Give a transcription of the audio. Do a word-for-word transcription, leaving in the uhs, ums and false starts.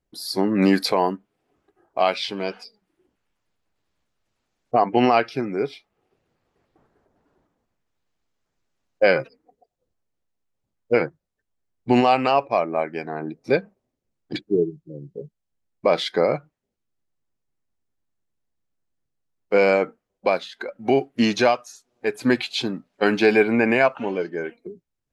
Newton, Arşimet. Tamam, bunlar kimdir? Evet, evet. Bunlar ne yaparlar genellikle? İşte başka. Ee, başka. Bu icat etmek için öncelerinde ne yapmaları gerekiyor?